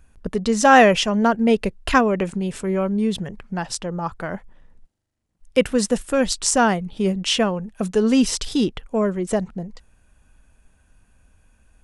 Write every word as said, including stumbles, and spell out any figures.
but the desire shall not make a coward of me for your amusement, Master Mocker." It was the first sign he had shown of the least heat or resentment.